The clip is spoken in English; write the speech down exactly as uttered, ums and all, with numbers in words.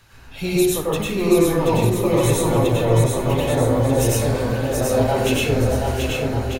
He's particularly particularly